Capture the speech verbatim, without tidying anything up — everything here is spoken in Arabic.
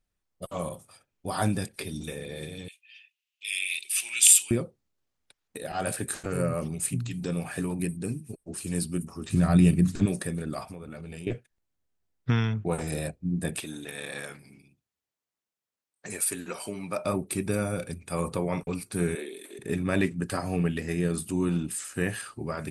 اه. وعندك ال- آه، فول الصويا، على مم. فكرة مفيد جدا وحلو جدا، وفي نسبة بروتين عالية جدا وكامل الأحماض الأمينية. مم. وعندك ال في اللحوم بقى وكده، انت طبعا قلت الملك بتاعهم اللي هي صدور الفراخ، وبعد